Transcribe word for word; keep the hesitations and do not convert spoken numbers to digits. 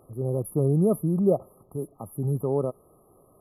la generazione di mia figlia, che ha finito ora